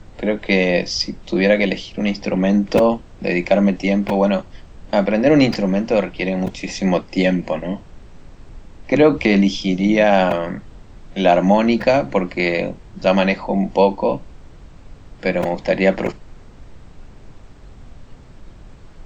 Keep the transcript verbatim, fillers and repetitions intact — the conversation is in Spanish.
Creo que si tuviera que elegir un instrumento, dedicarme tiempo, bueno, aprender un instrumento requiere muchísimo tiempo, ¿no? Creo que elegiría la armónica porque ya manejo un poco, pero me gustaría